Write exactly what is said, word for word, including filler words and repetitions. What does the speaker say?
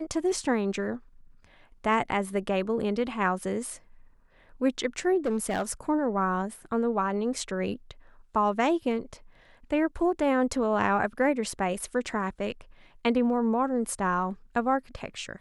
to the stranger that as the gable-ended houses, which obtrude themselves cornerwise on the widening street, fall vacant, they are pulled down to allow of greater space for traffic and a more modern style of architecture.